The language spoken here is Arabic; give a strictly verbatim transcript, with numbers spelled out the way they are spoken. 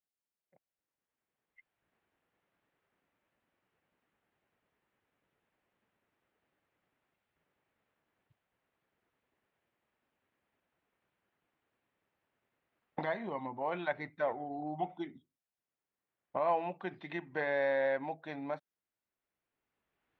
ايوه، ما بقول لك انت وممكن. اه، وممكن تجيب آه، ممكن